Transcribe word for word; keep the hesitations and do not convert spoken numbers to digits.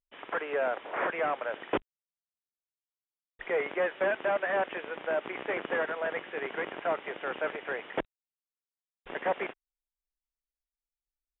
Pretty, uh, pretty ominous. Okay, you guys batten down the hatches and uh, be safe there in Atlantic City. Great to talk to you, sir. seventy-three. I copy.